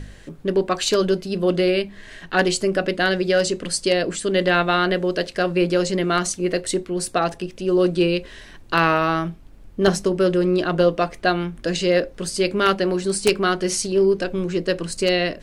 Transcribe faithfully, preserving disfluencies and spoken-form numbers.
Nebo pak šel do té vody a když ten kapitán viděl, že prostě už to nedává, nebo taťka věděl, že nemá síly, tak připlul zpátky k té lodi a nastoupil do ní a byl pak tam. Takže prostě jak máte možnosti, jak máte sílu, tak můžete prostě